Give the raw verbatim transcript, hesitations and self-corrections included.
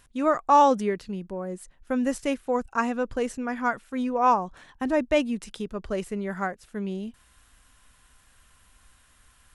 You are all dear to me, boys. From this day forth I have a place in my heart for you all, and I beg you to keep a place in your hearts for me.